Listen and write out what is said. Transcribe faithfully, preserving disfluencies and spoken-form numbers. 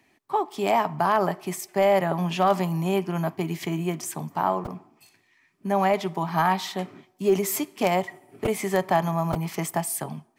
Qual que é a bala que espera um jovem negro na periferia de São Paulo? Não é de borracha e ele sequer precisa estar numa manifestação.